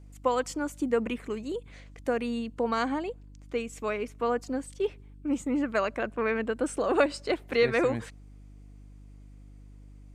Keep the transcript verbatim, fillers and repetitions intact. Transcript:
spoločnosti dobrých ľudí, ktorí pomáhali v tej svojej spoločnosti. Myslím, že veľakrát povieme toto slovo ešte v priebehu.